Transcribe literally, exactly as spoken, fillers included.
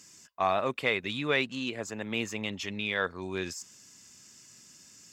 Uh, okay, the U A E has an amazing engineer who is